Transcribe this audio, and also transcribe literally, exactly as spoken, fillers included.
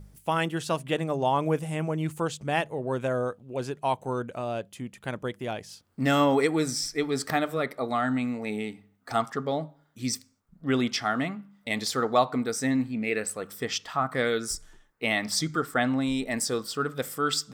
find yourself getting along with him when you first met, or were there was it awkward uh, to to kind of break the ice? No, it was it was kind of like alarmingly comfortable. He's really charming and just sort of welcomed us in. He made us like fish tacos and super friendly. And so sort of the first